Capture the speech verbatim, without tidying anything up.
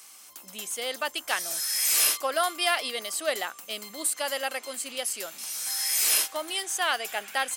Dice el Vaticano. Colombia y Venezuela en busca de la reconciliación. Comienza a decantarse